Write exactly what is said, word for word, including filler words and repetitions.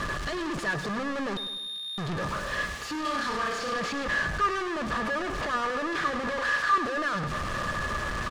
ꯑꯩꯒꯤ ꯆꯥꯛꯇꯨ ꯃꯨꯟꯅ ꯒꯤꯗꯣ ꯆꯦꯡ ꯍꯋꯥꯏꯁꯤꯡ ꯑꯁꯤ ꯀꯔꯝꯅ ꯐꯖꯅ ꯆꯥꯝꯒꯅꯤ ꯍꯥꯏꯕꯗꯨ ꯈꯪꯗ꯭ꯔꯣ ꯅꯪ?